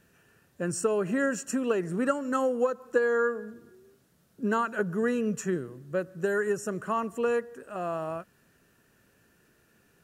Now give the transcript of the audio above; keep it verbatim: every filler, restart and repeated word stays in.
And so here's two ladies. We don't know what they're not agreeing to, but there is some conflict. Uh,